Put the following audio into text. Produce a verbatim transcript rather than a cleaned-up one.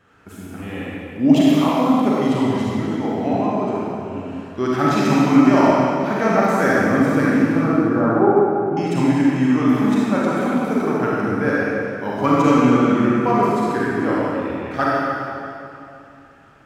오십사 퍼센트가 비정규직이에요. 이거 어마어마한 거죠. 그 당시 정부는요, 학연 학생, 연수생, 인턴을 제외하고 이 정규직 비율은 삼십팔 점 삼 퍼센트로 발표했는데 어, 권지원은 이를 포함해서 집계했고요. 각